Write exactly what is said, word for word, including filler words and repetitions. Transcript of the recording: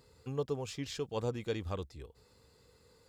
অন্যতম শীর্ষ পদাধিকারী ভারতীয়